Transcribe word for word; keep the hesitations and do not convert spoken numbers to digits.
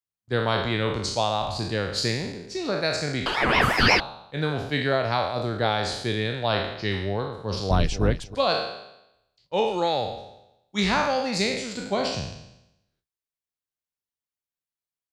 there might be an open spot opposite Derek Stingley. It seems like that's going to be and then we'll figure out how other guys fit in, like Jay Ward, of course, Elias Ricks. But overall, we have all these answers to questions.